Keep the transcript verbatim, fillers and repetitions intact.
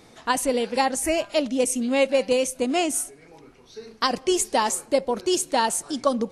a celebrarse el diecinueve de este mes. Artistas, deportistas y conductores